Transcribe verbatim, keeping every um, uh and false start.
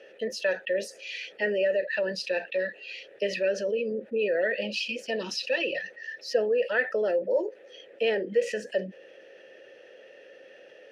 instructors, and the other co-instructor is Rosalie Muir, and she's in Australia. So we are global, and this is a